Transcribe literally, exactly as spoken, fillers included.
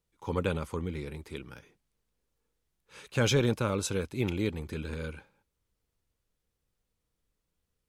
kommer denna formulering till mig. Kanske är det inte alls rätt inledning till det här